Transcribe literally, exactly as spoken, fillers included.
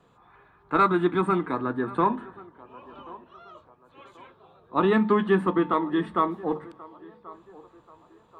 Teraz będzie piosenka dla dziewcząt. Orientujcie sobie tam gdzieś tam od